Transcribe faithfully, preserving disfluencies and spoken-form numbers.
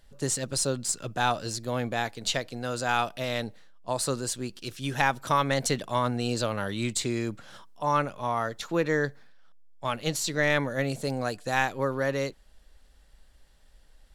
What this episode's about is going back and checking those out. And also this week, if you have commented on these on our YouTube, on our Twitter, on Instagram, or anything like that, or Reddit,